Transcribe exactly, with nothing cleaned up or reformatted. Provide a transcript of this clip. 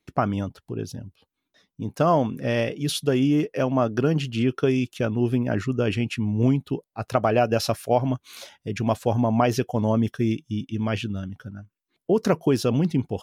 equipamento, por exemplo. Então, é, isso daí é uma grande dica e que a nuvem ajuda a gente muito a trabalhar dessa forma, é, de uma forma mais econômica e, e, e mais dinâmica, né? Outra coisa muito importante